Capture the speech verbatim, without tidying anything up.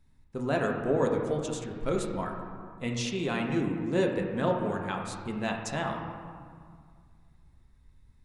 The letter bore the Colchester postmark, and she, I knew, lived at Melbourne House in that town.